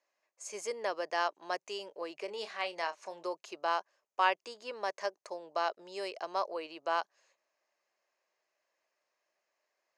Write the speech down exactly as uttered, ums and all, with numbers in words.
ꯁꯤꯖꯤꯟꯅꯕꯗ ꯃꯇꯦꯡ ꯑꯣꯏꯒꯅꯤ ꯍꯥꯏꯅ ꯐꯣꯡꯗꯣꯛꯈꯤꯕ ꯄꯥꯔꯇꯤꯒꯤ ꯃꯊꯛ ꯊꯣꯡꯕ ꯃꯤꯑꯣꯏ ꯑꯃ ꯑꯣꯏꯔꯤꯕ